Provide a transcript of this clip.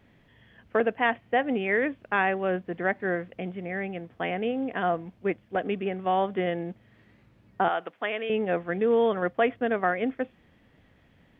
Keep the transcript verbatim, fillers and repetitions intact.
For the past seven years, I was the Director of Engineering and Planning, um, which let me be involved in uh, the planning of renewal and replacement of our infrastructure